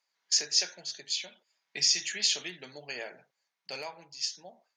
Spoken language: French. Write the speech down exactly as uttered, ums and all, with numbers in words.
Cette circonscription est située sur l'île de Montréal, dans l'arrondissement